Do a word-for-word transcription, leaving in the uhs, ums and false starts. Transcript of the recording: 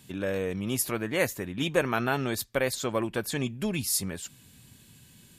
il ministro degli esteri Lieberman hanno espresso valutazioni durissime su